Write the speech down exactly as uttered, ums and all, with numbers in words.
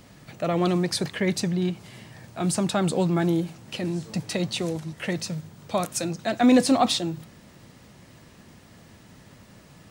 that I want to mix with creatively. Um, sometimes old money can dictate your creative parts, and, and I mean, it's an option.